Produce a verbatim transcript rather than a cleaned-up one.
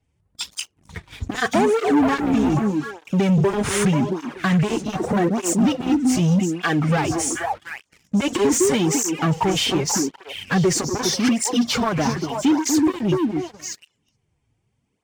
Now, every human being, them born free and they equal with dignity and rights. They get sense and conscience, and they supposed to treat each other in the spirit.